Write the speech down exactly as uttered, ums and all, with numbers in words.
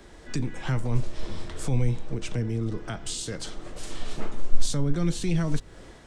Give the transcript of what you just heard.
didn't have one for me, which made me a little upset. So we're going to see how this